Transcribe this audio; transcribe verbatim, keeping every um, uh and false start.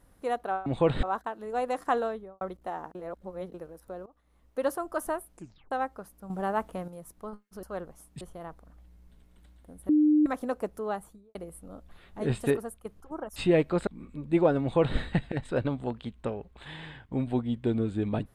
quiera tra- mejor. trabajar, le digo, ay, déjalo, yo ahorita le jugué y le resuelvo. Pero son cosas que estaba acostumbrada a que mi esposo resuelve, si hiciera por mí. Entonces, me imagino que tú así eres, ¿no? Hay este, muchas cosas que tú resuelves. Sí, hay cosas, digo, a lo mejor suena un poquito, un poquito, no sé, macho,